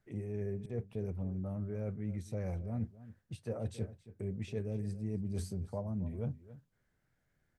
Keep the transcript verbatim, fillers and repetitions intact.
e, cep telefonundan veya bilgisayardan işte açıp e, bir şeyler izleyebilirsin falan diyor.